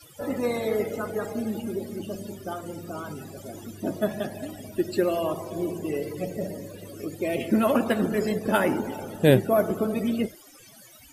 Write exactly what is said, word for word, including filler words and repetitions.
Che abbia quindici diciassette anni, venti anni, che ce l'ho scritte. Ok, una volta mi presentai, eh. ricordi, con dei biglietti.